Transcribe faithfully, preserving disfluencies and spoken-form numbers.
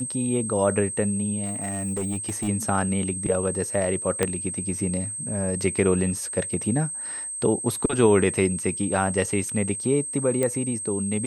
कि ये God written नहीं है एंड ये किसी इंसान ने लिख दिया होगा, जैसे हैरी पॉटर लिखी थी किसी ने, जेके रोलिंस करके थी ना, तो उसको जोड़े थे इनसे कि हाँ जैसे इसने लिखी है इतनी बढ़िया सीरीज तो उनने भी